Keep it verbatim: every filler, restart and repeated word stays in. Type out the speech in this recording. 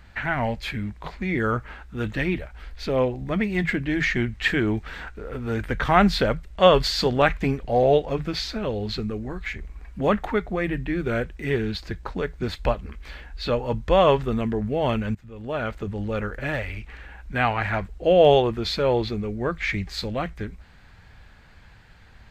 how to clear the data. So let me introduce you to the, the concept of selecting all of the cells in the worksheet. One quick way to do that is to click this button. So above the number one and to the left of the letter A, now I have all of the cells in the worksheet selected.